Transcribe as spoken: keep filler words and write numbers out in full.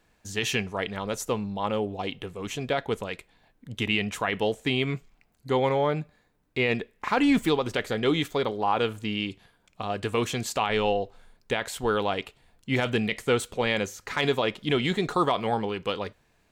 positioned right now. That's the mono white devotion deck with like Gideon tribal theme going on. And how do you feel about this deck? Because I know you've played a lot of the uh, devotion style decks where like you have the Nykthos plan as kind of like, you know, you can curve out normally, but like